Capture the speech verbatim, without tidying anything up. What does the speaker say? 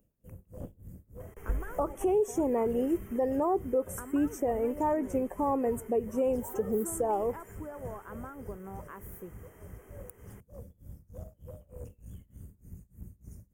Occasionally, the notebooks feature encouraging comments by James to himself.